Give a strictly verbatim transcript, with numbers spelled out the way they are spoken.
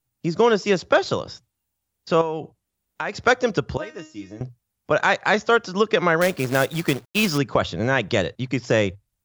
he's going to see a specialist. So I expect him to play this season, but I, I start to look at my rankings. Now, you can easily question, and I get it. You could say,